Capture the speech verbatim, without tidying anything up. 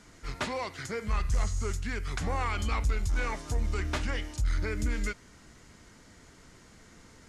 Thug, and I got to get mine. I've been down from the gate and in the